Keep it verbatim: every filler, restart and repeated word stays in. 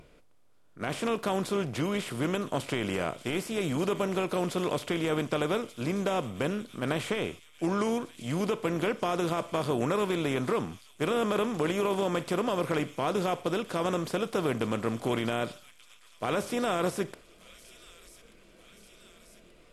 National Council Jewish Women Australia, தேசிய யூத பெண்கள் கவுன்சில் ஆஸ்திரேலியாவின் தலைவர் லிண்டா பென் மெனஷே உள்ளூர் யூத பெண்கள் பாதுகாப்பாக உணரவில்லை என்றும் பிரதமரும் வெளியுறவு அமைச்சரும் அவர்களை பாதுகாப்பதில் கவனம் செலுத்த வேண்டும் என்றும் கூறினார். பலஸ்தீன அரசு